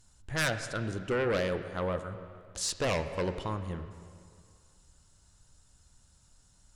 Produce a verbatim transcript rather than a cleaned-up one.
Passed under the doorway, however, a spell fell upon him.